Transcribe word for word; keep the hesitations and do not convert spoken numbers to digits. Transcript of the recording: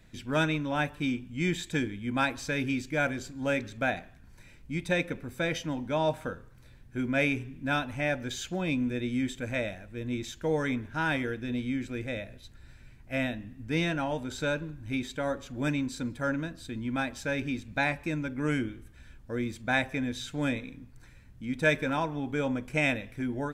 He's running like he used to. You might say he's got his legs back. You take a professional golfer who may not have the swing that he used to have, and he's scoring higher than he usually has. And then all of a sudden he starts winning some tournaments, and you might say he's back in the groove, or he's back in his swing. You take an automobile mechanic who works